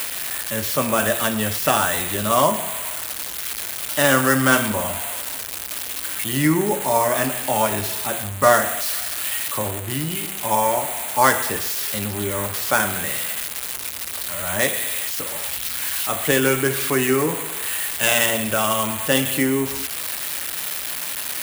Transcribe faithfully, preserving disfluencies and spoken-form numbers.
and somebody on your side, you know? And remember, you are an artist at birth, because we are artists and we are a family. Alright? So, I'll play a little bit for you, and um, thank you.